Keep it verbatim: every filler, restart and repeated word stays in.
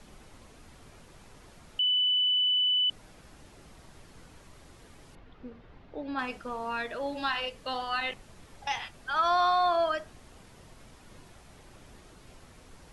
Oh my god, oh my god. Oh,